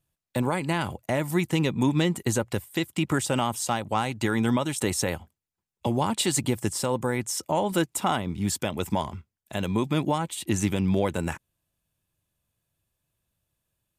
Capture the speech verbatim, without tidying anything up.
And right now, everything at Movement is up to fifty percent off site-wide during their Mother's Day sale. A watch is a gift that celebrates all the time you spent with Mom. And a Movement watch is even more than that.